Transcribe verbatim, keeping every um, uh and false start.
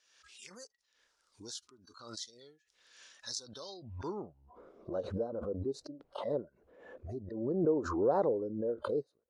"Hear it?" whispered the concierge, as a dull boom, like that of a distant cannon, made the windows rattle in their casements.